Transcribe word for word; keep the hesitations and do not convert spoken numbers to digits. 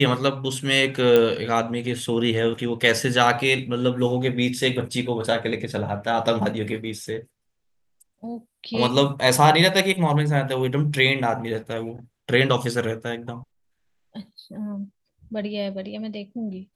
कि मतलब उसमें एक एक आदमी की स्टोरी है कि वो कैसे जाके मतलब लोगों के बीच से एक बच्ची को बचा के लेके चला आता है आतंकवादियों के बीच से। ओके। मतलब ऐसा नहीं रहता कि एक नॉर्मल इंसान रहता है, वो एकदम ट्रेंड आदमी रहता है, वो ट्रेंड ऑफिसर रहता है एकदम। अच्छा, बढ़िया है बढ़िया, मैं देखूंगी।